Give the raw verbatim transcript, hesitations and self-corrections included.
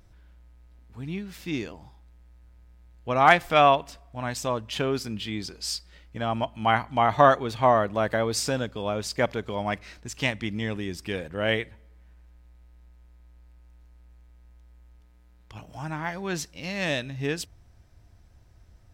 When you feel what I felt when I saw Chosen Jesus, you know, my my heart was hard. Like, I was cynical. I was skeptical. I'm like, this can't be nearly as good, right? But when I was in his